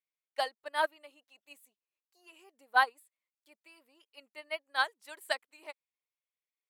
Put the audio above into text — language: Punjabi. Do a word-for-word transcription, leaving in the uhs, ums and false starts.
ਕਲਪਨਾ ਵੀ ਨਹੀਂ ਕੀਤੀ ਸੀ ਕੀ ਇਹ ਡਿਵਾਈਸ ਕਿਤੇ ਵੀ ਇੰਟਰਨੈਟ ਨਾਲ ਜੁੜ ਸਕਦੀ ਹੈ।